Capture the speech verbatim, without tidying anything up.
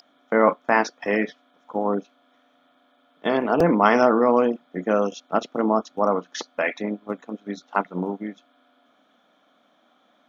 Very fast paced, of course. And I didn't mind that really, because that's pretty much what I was expecting when it comes to these types of movies.